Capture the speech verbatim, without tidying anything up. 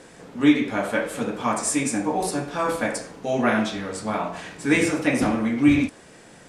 Really perfect for the party season, but also perfect all round year as well. So these are the things I'm going to be really